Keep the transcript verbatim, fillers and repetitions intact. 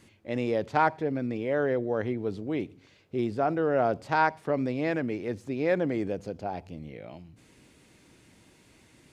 and he attacked him in the area where he was weak. He's under attack from the enemy. It's the enemy that's attacking you.